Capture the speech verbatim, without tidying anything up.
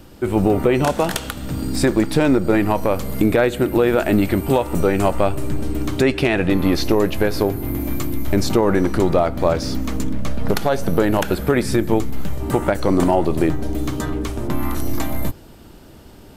Movable bean hopper. Simply turn the bean hopper engagement lever and you can pull off the bean hopper, decant it into your storage vessel and store it in a cool, dark place. To place the bean hopper is pretty simple. Put back on the moulded lid.